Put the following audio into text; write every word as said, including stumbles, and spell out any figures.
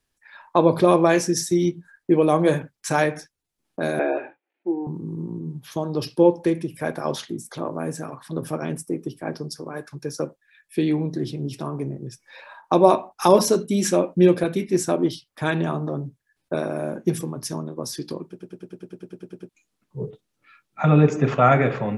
Aber klarerweise ist sie über lange Zeit äh, von der Sporttätigkeit ausschließt, klarerweise auch von der Vereinstätigkeit und so weiter und deshalb für Jugendliche nicht angenehm ist. Aber außer dieser Myokarditis habe ich keine anderen äh, Informationen, was Südtirol. Gut. Allerletzte Frage von